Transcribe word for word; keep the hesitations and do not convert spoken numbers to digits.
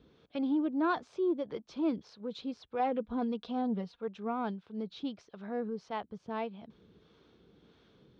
and he would not see that the tints which he spread upon the canvas were drawn from the cheeks of her who sat beside him.